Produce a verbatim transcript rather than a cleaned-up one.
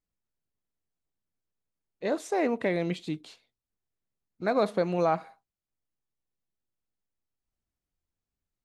Eu sei o que é Game Stick. Negócio pra emular.